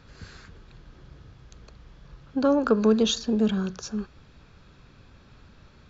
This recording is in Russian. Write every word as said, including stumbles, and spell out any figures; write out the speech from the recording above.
долго будешь собираться